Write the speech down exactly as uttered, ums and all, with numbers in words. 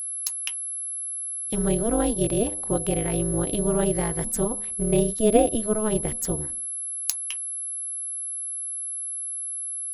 ĩmwe igũrũ wa igĩrĩ kuongerera ĩmwe igũrũ wa ithathatũ nĩ igĩrĩ igũrũ wa ithatũ.